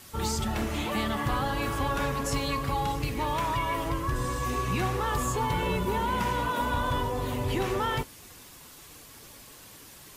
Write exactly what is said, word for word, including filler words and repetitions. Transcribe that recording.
And I'll follow you forever till you call me home. You're my savior. You're my